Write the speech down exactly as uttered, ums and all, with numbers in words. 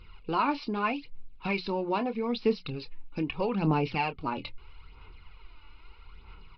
Last night I saw one of your sisters and told her my sad plight.